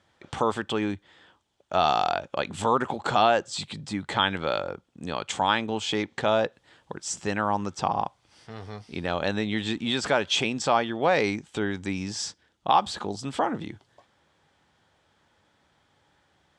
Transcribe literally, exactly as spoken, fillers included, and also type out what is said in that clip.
perfectly uh, like vertical cuts. You could do kind of a you know a triangle shaped cut where it's thinner on the top. Mm-hmm. You know, and then you're just, you just got to chainsaw your way through these obstacles in front of you.